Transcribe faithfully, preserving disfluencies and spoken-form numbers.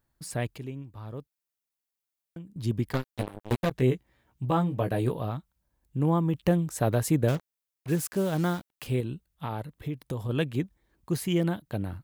ᱥᱟᱭᱠᱞᱤᱝ ᱵᱷᱟᱨᱚᱛ ᱨᱮᱭᱟᱜ ᱢᱤᱫᱴᱟᱝ ᱡᱤᱵᱤᱠᱟ ᱞᱮᱠᱟᱛᱮ ᱵᱟᱝ ᱵᱟᱰᱟᱭᱚᱜᱼᱟ, ᱱᱚᱶᱟ ᱢᱤᱫᱴᱟᱝ ᱥᱟᱫᱟᱥᱤᱫᱟᱹ, ᱨᱟᱹᱥᱠᱟᱹ ᱟᱱᱟᱜ ᱠᱷᱮᱞ ᱟᱨ ᱯᱷᱤᱴ ᱫᱚᱦᱚ ᱞᱟᱹᱜᱤᱫ ᱠᱩᱥᱤᱭᱟᱱᱟᱜ ᱠᱟᱱᱟ ᱾